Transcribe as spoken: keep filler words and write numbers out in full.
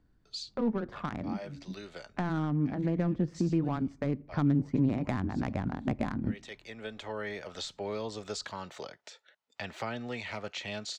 over time. Five Leuven. Um, and they don't just see me once, they come and see me again and again and again. Where you take inventory of the spoils of this conflict, and finally have a chance